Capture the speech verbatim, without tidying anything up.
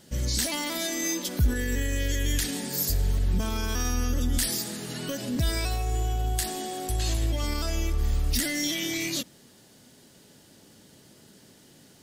Like Christmas, but now I dream.